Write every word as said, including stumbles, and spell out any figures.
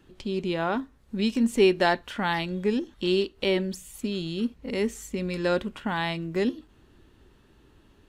criteria, we can say that triangle A M C is similar to triangle